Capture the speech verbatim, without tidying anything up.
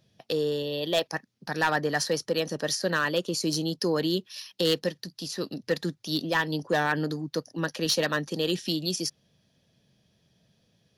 E lei par- parlava della sua esperienza personale, che i suoi genitori eh, per, tutti su- per tutti gli anni in cui hanno dovuto ma- crescere a mantenere i figli si